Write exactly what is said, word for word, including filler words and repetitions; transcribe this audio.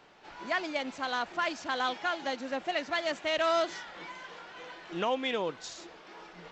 Ja li llença la faixa a l'alcalde Josep Félix Ballesteros. Nou minuts.